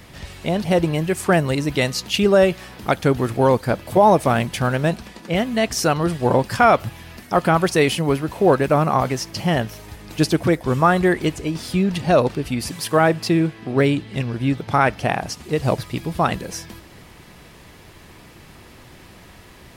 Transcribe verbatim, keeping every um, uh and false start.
and heading into friendlies against Chile, October's World Cup qualifying tournament, and next summer's World Cup. Our conversation was recorded on August tenth. Just a quick reminder, it's a huge help if you subscribe to, rate, and review the podcast. It helps people find us.